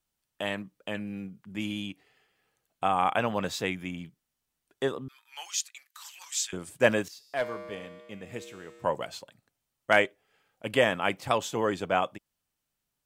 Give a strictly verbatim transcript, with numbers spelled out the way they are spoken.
and and the uh, I don't want to say the it, most inclusive than it's ever been in the history of pro wrestling. Right? Again, I tell stories about the